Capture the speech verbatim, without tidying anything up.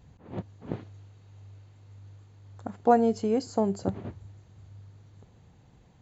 а в планете есть солнце